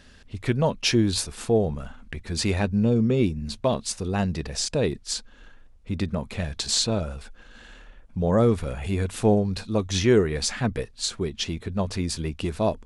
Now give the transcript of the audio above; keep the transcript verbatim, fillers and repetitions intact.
He could not choose the former, because he had no means but the landed estates. He did not care to serve. Moreover, he had formed luxurious habits which he could not easily give up